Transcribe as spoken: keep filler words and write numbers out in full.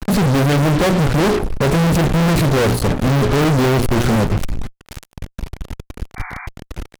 Без результатных лет – это нетерпимая ситуация, и никто из делать слышим это.